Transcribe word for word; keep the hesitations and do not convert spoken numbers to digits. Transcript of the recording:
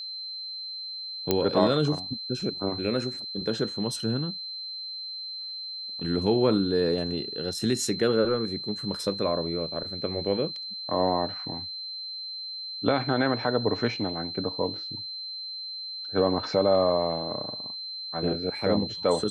هو اللي انا قطع. شفته منتشر اه. اللي انا شفته منتشر في مصر هنا، اللي هو اللي يعني غسيل السجاد غالبا بيكون في مغسلة العربيات. عارف انت الموضوع ده؟ اه عارفه. لا احنا هنعمل حاجة بروفيشنال عن كده خالص، هتبقى مغسلة على ذات حاجة مستوى. متخصصة